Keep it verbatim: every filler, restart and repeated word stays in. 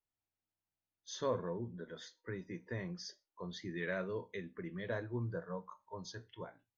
Sorrow de los Pretty Things, considerado el primer álbum de rock conceptual.